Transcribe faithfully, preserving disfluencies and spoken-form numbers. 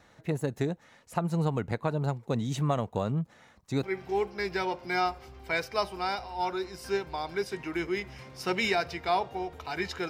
펜 세트, 삼성 선물 백화점 상품권 이십만 원권. 지금 supreme court ने जब अपना फैसला सुनाया और इस मामले से जुड़ी हुई सभी याचिकाओं को खारिज कर